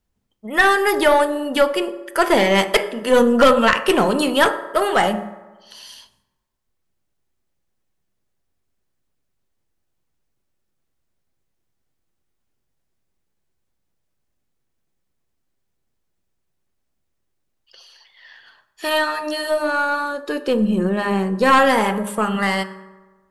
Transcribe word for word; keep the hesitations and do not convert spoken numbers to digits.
nó nó vô vô cái có thể là ít gần gần lại cái nỗi nhiều nhất, đúng không bạn? Theo như ờ, tôi tìm hiểu là do là một phần là